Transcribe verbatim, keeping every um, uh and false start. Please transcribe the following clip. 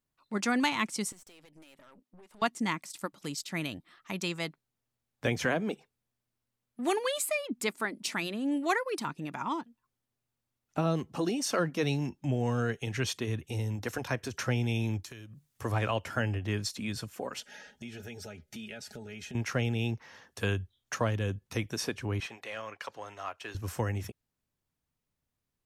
We're joined by Axios' David Nather with what's next for police training. Hi, David. Thanks for having me. When we say different training, what are we talking about? Um, police are getting more interested in different types of training to provide alternatives to use of force. These are things like de-escalation training to try to take the situation down a couple of notches before anything.